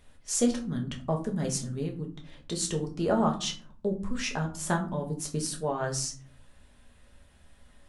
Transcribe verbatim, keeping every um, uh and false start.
Settlement of the masonry would distort the arch or push up some of its vissoirs.